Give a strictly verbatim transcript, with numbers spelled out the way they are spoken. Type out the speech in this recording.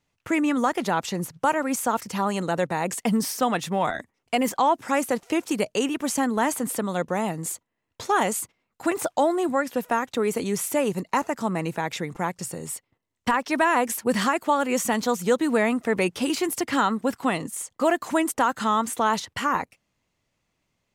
premium luggage options, buttery soft Italian leather bags, and so much more. And is all priced at fifty to eighty percent less than similar brands. Plus, Quince only works with factories that use safe and ethical manufacturing practices. Pack your bags with high-quality essentials you'll be wearing for vacations to come with Quince. Go to quince.com slash pack